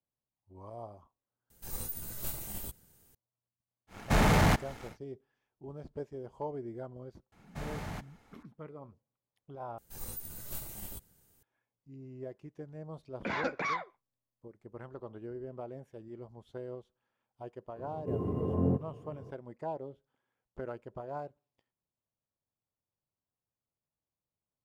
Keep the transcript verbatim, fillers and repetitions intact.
Wow. Ah, me encanta, sí. Una especie de hobby, digamos, es, es, perdón, la... Y aquí tenemos la suerte, porque por ejemplo cuando yo vivía en Valencia, allí los museos hay que pagar, y algunos no suelen ser muy caros, pero hay que pagar.